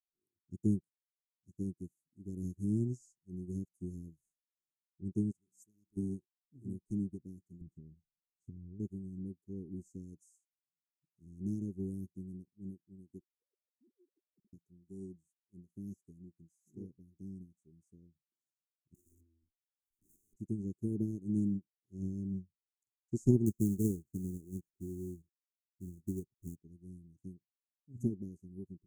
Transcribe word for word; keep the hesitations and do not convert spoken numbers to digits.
I think I think if you gotta have hands, and you have to have when things get sloppy, you know, can you get back to neutral? So looking at mid-court resets, uh, not overreacting when it when it gets back to engage in the fast game, you can slow it back down actually. So um, two things I care about, and then um, just having a fun goal, something that wants to, you know, be at the top of the game. I think I talk about some working